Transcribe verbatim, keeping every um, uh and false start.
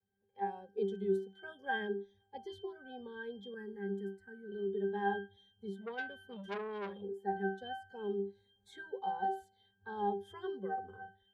uh, introduce the program, I just want to remind you and, and just tell you a little bit about these wonderful drawings that have just come to us uh, from Burma.